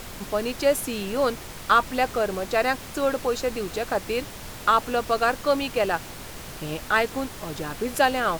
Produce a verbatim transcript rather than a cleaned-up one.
कंपनीचे सी ई ओ न आपल्या कर्मचाऱ्यांक चड पयशे दिवचेखातीर आपलो पगार कमी केला हें आयकून अजापीत जालें हांव.